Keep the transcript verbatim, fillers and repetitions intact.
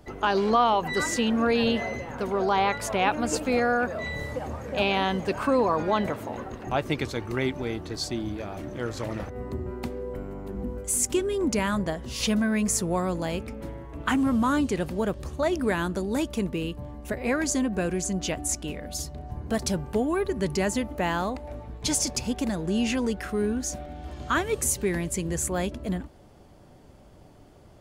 I love the scenery, the relaxed atmosphere, and the crew are wonderful. I think it's a great way to see uh, Arizona. Skimming down the shimmering Saguaro Lake, I'm reminded of what a playground the lake can be for Arizona boaters and jet skiers. But to board the Desert Belle, just to take in a leisurely cruise, I'm experiencing this lake in an